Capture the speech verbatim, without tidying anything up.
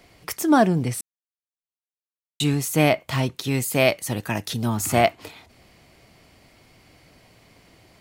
いくつもあるんです。重性、耐久性、それから機能性。